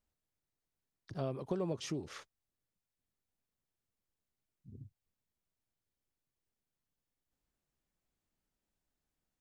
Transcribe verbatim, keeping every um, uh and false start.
آه، كله مكشوف.